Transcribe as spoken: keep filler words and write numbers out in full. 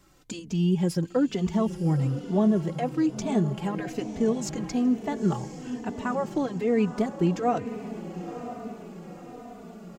D D has an urgent health warning. One of every ten counterfeit pills contain fentanyl, a powerful and very deadly drug.